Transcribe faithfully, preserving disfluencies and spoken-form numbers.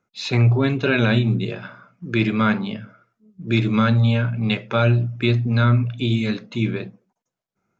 Se encuentra en la India, Birmania, Birmania, Nepal, Vietnam y el Tíbet.